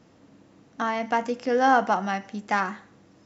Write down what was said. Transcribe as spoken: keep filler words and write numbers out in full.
I am particular about my Pita